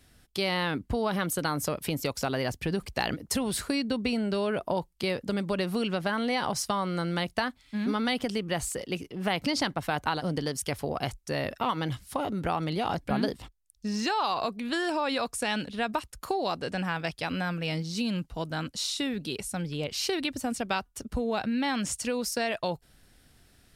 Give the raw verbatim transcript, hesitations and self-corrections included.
På hemsidan så finns det också alla deras produkter. Trosskydd och bindor, och de är både vulvavänliga och svanenmärkta. Mm. Man märker att Libresse verkligen kämpar för att alla underliv ska få ett, ja, men få en bra miljö, ett bra mm. liv. Ja, och vi har ju också en rabattkod den här veckan, nämligen Gynpodden tjugo, som ger tjugo procent rabatt på menstrosor och